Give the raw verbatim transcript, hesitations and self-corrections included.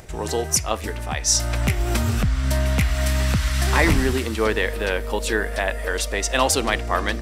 results of your device. I really enjoy the, the culture at Aerospace and also in my department.